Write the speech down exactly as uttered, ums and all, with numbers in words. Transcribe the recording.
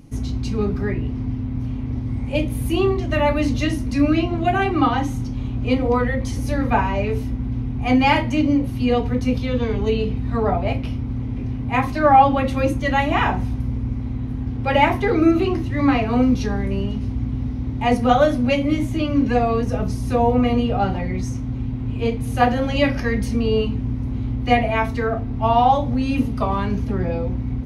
to agree. It seemed that I was just doing what I must in order to survive, and that didn't feel particularly heroic. After all, what choice did I have? But after moving through my own journey, as well as witnessing those of so many others, it suddenly occurred to me that after all we've gone through,